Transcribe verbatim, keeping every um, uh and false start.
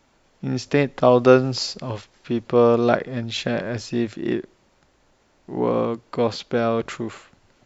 instead thousands of people liked and shared as if IT were gospel truth